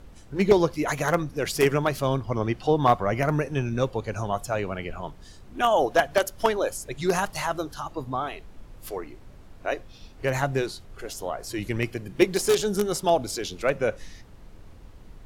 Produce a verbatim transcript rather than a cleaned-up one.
Let me go look. The, I got them. They're saved on my phone. Hold on. Let me pull them up. Or I got them written in a notebook at home. I'll tell you when I get home. No, that that's pointless. Like you have to have them top of mind for you, right? You got to have those crystallized so you can make the big decisions and the small decisions, right? The